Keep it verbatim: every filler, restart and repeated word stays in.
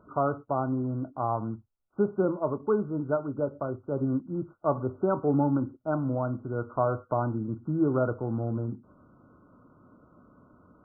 corresponding um, system of equations that we get by setting each of the sample moments m one to their corresponding theoretical moment